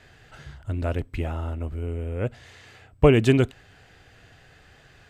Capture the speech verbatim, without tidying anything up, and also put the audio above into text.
andare piano. Poi leggendo